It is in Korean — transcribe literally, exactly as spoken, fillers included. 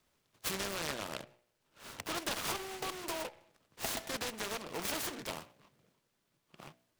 투명을 해놔요. 그런데 한 번도 확대된 적은 없었습니다.